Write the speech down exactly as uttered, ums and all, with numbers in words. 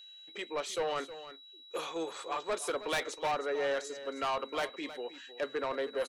people are showing. Oh, I was about to say the blackest part of their asses, but no, the black people have been on their best